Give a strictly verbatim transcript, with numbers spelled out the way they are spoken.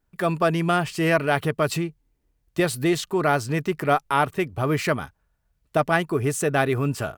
कम्पनीमा सेयर राखेपछि त्यस देशको राजनीतिक र आर्थिक भविष्यमा तपाईँको हिस्सेदारी हुन्छ।